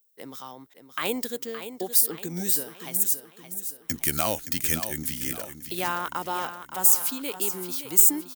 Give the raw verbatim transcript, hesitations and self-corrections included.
im Raum. Ein Drittel Obst und Gemüse heißt es. Genau, die kennt irgendwie jeder. Ja, aber was viele eben nicht wissen,